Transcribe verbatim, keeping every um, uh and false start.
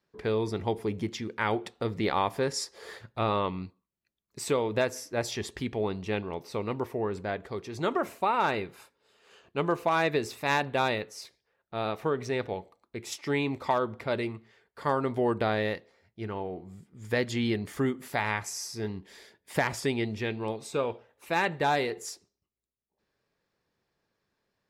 pills and hopefully get you out of the office. Um, so that's that's just people in general. So number four is bad coaches. Number five, number five is fad diets. Uh, for example, extreme carb cutting, carnivore diet, you know, veggie and fruit fasts and fasting in general. So fad diets